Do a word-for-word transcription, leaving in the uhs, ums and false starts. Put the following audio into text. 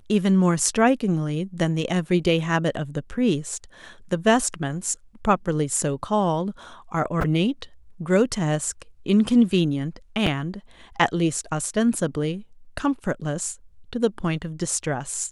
Even more strikingly than the everyday habit of the priest, the vestments, properly so called, are ornate, grotesque, inconvenient, and, at least ostensibly, comfortless to the point of distress.